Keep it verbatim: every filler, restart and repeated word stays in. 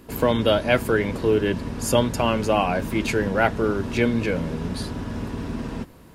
from the effort included "Sometimes I" featuring rapper Jim Jones.